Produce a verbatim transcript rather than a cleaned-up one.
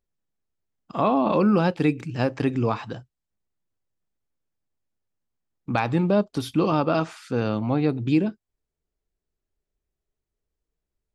اه اقول له هات رجل، هات رجل واحدة. بعدين بقى بتسلقها بقى في مية كبيرة.